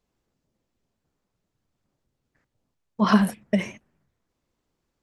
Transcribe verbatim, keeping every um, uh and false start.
哇塞！